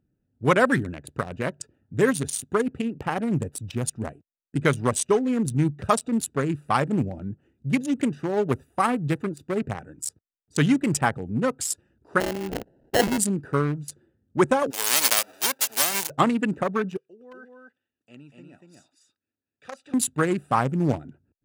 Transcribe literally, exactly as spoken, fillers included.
Whatever your next project, there's a spray paint pattern that's just right. Because Rust-Oleum's new Custom Spray five in one gives you control with five different spray patterns. So you can tackle nooks, crannies, edges, and curves without worrying about rips, runs, uneven coverage, or anything, anything else. else. Custom Spray five in one.